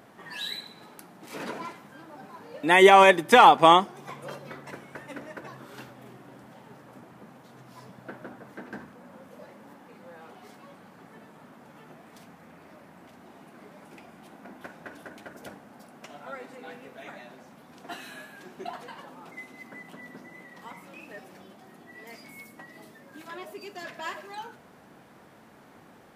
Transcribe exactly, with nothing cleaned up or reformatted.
Now y'all at the top, huh? Awesome. Next. You want us to get that back row?